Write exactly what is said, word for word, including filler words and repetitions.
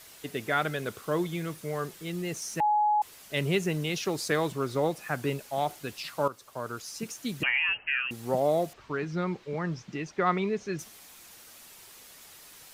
They got him in the pro uniform in this set, and his initial sales results have been off the charts, Carter. sixty raw prism orange disco. I mean, this is